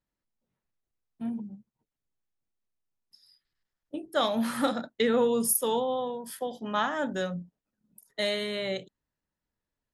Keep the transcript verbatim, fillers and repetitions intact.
Uhum. Então, eu sou formada, eh